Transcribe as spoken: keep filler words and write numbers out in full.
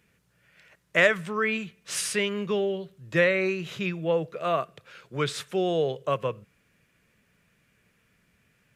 Every single day he woke up was full of a